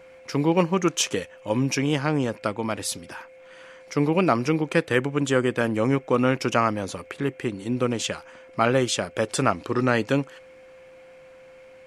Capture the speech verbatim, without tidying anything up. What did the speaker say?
중국은 호주 측에 엄중히 항의했다고 말했습니다. 중국은 남중국해 대부분 지역에 대한 영유권을 주장하면서 필리핀, 인도네시아, 말레이시아, 베트남, 브루나이 등